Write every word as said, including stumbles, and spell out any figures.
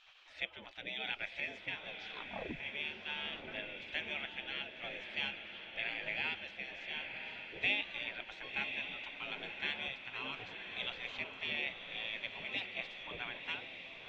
Siempre hemos tenido la presencia de la vivienda, del Servicio Regional, Provincial, de la Delegada Presidencial, de eh, representantes de nuestros parlamentarios, senadores y los dirigentes eh, de comités, que es fundamental